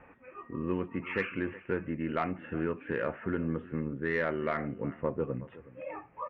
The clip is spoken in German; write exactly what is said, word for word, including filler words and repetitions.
So ist die Checkliste, die die Landwirte erfüllen müssen, sehr lang und verwirrend.